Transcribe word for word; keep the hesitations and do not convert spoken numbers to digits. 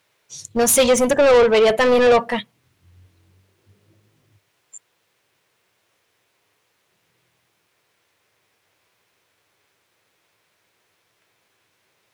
No sé, yo siento que me volvería también loca.